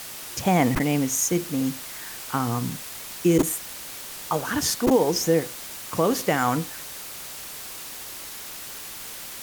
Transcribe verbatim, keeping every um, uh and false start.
ten, her name is Sydney, um, is a lot of schools, they're closed down.